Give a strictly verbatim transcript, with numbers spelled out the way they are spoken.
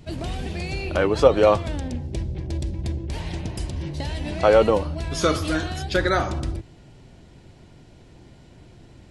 Hey, what's up, y'all? How y'all doing? What's up, man? Check it out.